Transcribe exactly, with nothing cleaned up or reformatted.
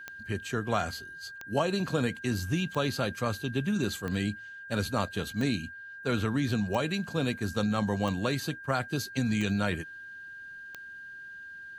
Pitch your glasses. Whiting Clinic is the place I trusted to do this for me, and it's not just me. There's a reason Whiting Clinic is the number one LASIK practice in the United